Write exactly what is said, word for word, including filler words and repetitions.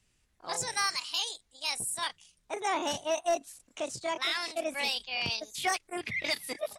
Oh. Also not a hate. You guys suck. It's not a hate. It, it's constructive Lounge criticism. Breakers. Constructive criticism.